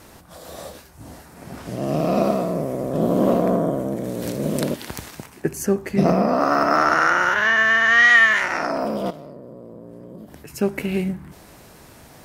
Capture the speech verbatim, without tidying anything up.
It's okay. It's okay.